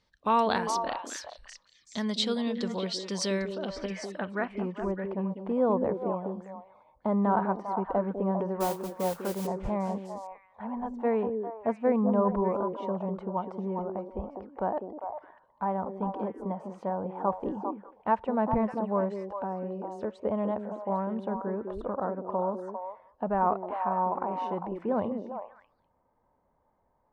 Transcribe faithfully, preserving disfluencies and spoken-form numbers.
all aspects. And the children of divorce deserve a place of refuge where they can feel their feelings and not have to sweep everything under the rug for fear of hurting their parents. I mean, that's very that's very noble of children to want to do, I think, but I don't think it's necessarily healthy. After my parents divorced, I searched the internet for forums or groups or articles about how I should be feeling.